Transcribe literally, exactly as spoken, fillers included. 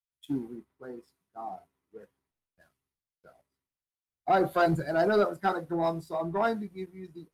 to replace God with themselves. All right, friends, and I know that was kind of glum, so I'm going to give you the